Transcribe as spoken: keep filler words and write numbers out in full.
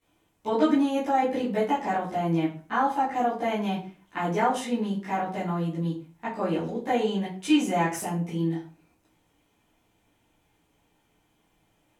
Podobne je to aj pri beta-karoténe, alfa-karoténe a ďalšími karotenoidmi, ako je luteín či zeaxantín.